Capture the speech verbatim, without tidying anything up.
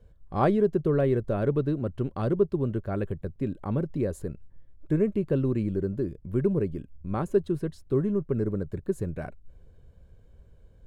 ஆயிரத்து தொள்ளாயிரத்து அறுபது மற்றும் அறுபத்து ஒன்று காலகட்டத்தில், அமர்த்யா சென் டிரினிட்டி கல்லூரியிலிருந்து விடுமுறையில் மாசசூசெட்ஸ் தொழில்நுட்ப நிறுவனத்திற்கு சென்றார்.